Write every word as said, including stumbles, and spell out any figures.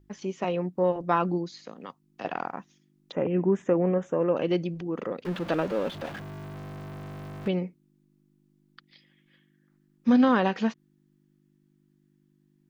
Sì, sai, un po' va a gusto, no? Era, cioè, il gusto è uno solo ed è di burro in tutta la torta. Quindi, ma no, è la classica.